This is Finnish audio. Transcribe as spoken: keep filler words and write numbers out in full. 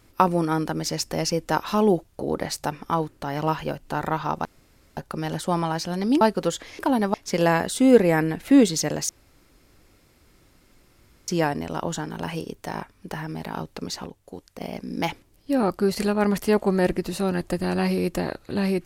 avun antamisesta ja siitä halukkuudesta auttaa ja lahjoittaa rahaa, vaikka meillä suomalaisella, niin vaikutus, minkälainen sillä Syyrian fyysisellä sijainnilla osana Lähi-Itää tähän meidän auttamishalukkuuteemme? Joo, kyllä sillä varmasti joku merkitys on, että tämä Lähi-Itä, Lähi-Itä